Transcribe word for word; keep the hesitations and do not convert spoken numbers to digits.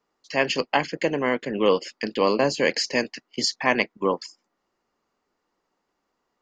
Substantial African American growth and to a lesser extent Hispanic growth.